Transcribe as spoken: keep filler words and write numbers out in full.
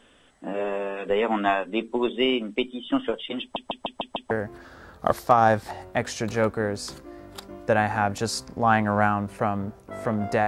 Euh, d'ailleurs, on a déposé une pétition sur Change. There are five extra jokers that I have just lying around from from debt.